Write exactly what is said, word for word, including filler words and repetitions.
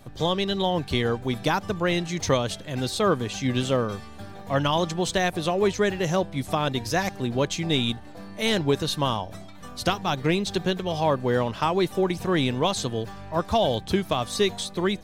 Plumbing and Lawn Care, we've got the brands you trust and the service you deserve. Our knowledgeable staff is always ready to help you find exactly what you need, and with a smile. Stop by Green's Dependable Hardware on Highway forty-three in Russellville or call two five six, three